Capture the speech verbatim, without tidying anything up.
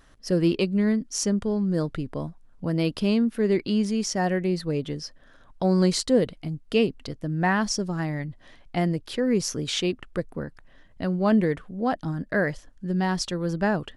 So the ignorant, simple mill people, when they came for their easy Saturday's wages, only stood and gaped at the mass of iron and the curiously shaped brickwork, and wondered what on earth the master was about.